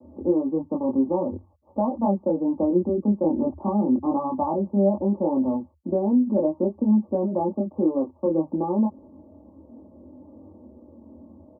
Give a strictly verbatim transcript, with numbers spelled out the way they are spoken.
Irresistible results. Start by saving thirty-three percent with Prime on our body care and candles. Then get a fifteen stem bunch of tulips for just nine dollars.